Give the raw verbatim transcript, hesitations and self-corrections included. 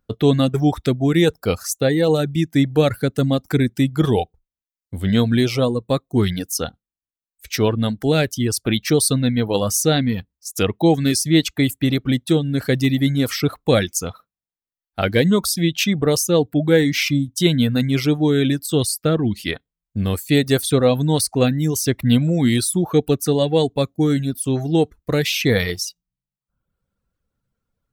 то на двух табуретках стоял обитый бархатом открытый гроб. В нем лежала покойница. В черном платье с причесанными волосами, с церковной свечкой в переплетенных одеревеневших пальцах. Огонек свечи бросал пугающие тени на неживое лицо старухи, но Федя все равно склонился к нему и сухо поцеловал покойницу в лоб, прощаясь.